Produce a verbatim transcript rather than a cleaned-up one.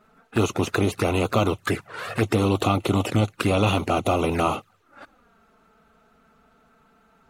Joskus Kristiania kadutti, ettei ollut hankkinut mökkiä lähempää Tallinnaa.